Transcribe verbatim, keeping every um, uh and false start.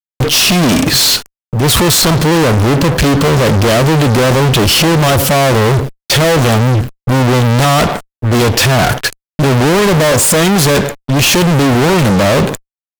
cheese. This was simply a group of people that gathered together to hear my father tell them we will not be attacked. You're worried about things that you shouldn't be worried about.